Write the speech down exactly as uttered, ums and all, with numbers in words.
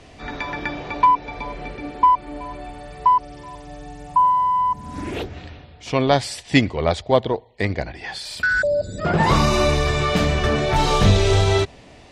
Son las cinco, las cuatro en Canarias.